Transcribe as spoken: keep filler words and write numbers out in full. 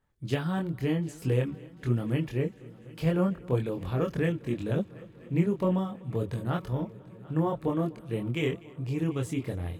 ᱡᱟᱦᱟᱱ grand slam tournament ᱨᱮ ᱠᱷᱮᱞᱚᱸᱰ ᱯᱳᱭᱞᱳ ᱵᱷᱟᱨᱚᱛ ᱨᱮᱱ ᱛᱤᱨᱞᱟᱹ ᱱᱤᱨᱩᱯᱚᱢᱟ ᱵᱳᱭᱫᱚᱱᱟᱛᱷ ᱦᱚᱸ ᱱᱚᱣᱟ ᱯᱚᱱᱚᱛ ᱨᱮᱱᱜᱮ ᱜᱤᱨᱟᱹᱵᱟᱹᱥᱤ ᱠᱟᱱᱟᱭ ᱾